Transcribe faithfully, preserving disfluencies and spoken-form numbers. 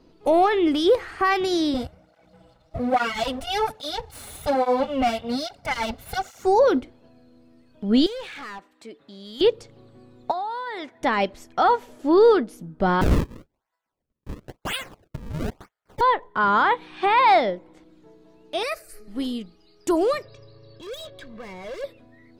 only honey. Why do you eat so many types of food? We have to eat all types of foods, but for our health. If we don't eat well,